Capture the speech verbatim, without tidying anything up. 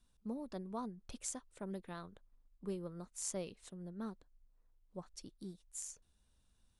More than one picks up from the ground, we will not say from the mud, what he eats.